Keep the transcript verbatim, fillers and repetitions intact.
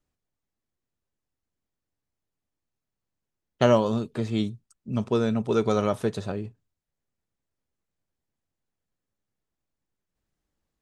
Claro, que sí, no puede, no puede cuadrar las fechas ahí.